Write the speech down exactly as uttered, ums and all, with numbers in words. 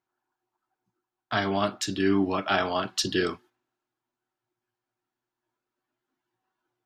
I want to do what I want to do.